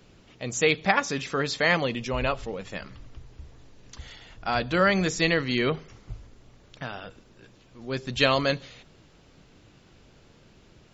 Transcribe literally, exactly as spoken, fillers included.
and safe passage for his family to join up for with him. Uh, during this interview uh, with the gentleman,